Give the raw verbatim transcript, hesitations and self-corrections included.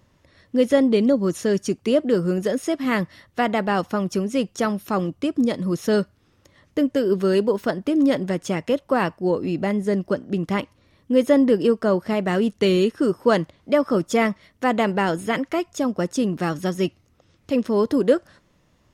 Người dân đến nộp hồ sơ trực tiếp được hướng dẫn xếp hàng và đảm bảo phòng chống dịch trong phòng tiếp nhận hồ sơ. Tương tự với bộ phận tiếp nhận và trả kết quả của Ủy ban nhân dân quận Bình Thạnh, người dân được yêu cầu khai báo y tế, khử khuẩn, đeo khẩu trang và đảm bảo giãn cách trong quá trình vào giao dịch. Thành phố Thủ Đức